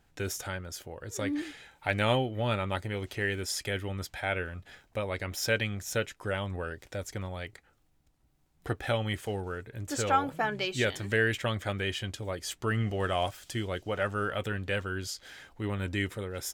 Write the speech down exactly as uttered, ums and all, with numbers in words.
this time is for. It's like, mm-hmm. I know, one, I'm not going to be able to carry this schedule and this pattern, but like I'm setting such groundwork that's going to like propel me forward until it's a strong foundation. Yeah, it's a very strong foundation to like springboard off to like whatever other endeavors we want to do for the rest